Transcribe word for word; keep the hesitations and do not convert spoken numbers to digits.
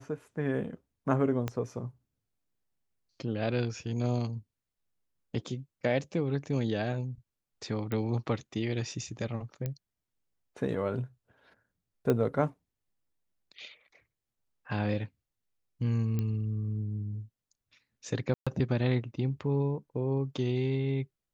este, más vergonzoso. Claro, si no. Es que caerte por último ya. Se me preocupa un partido, pero sí se te rompe. Sí, igual. Te toca. A ver. mm, ser capaz de parar el tiempo o que